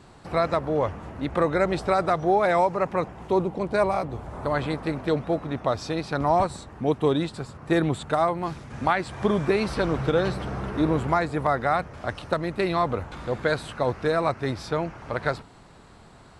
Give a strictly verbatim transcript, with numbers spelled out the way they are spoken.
Estrada boa. E programa Estrada Boa é obra para todo quanto é lado. Então a gente tem que ter um pouco de paciência, nós, motoristas, termos calma, mais prudência no trânsito, irmos mais devagar. Aqui também tem obra. Eu peço cautela, atenção para que as